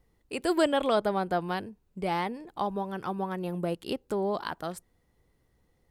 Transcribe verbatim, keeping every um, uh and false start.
Itu bener loh teman-teman. Dan omongan-omongan yang baik itu atau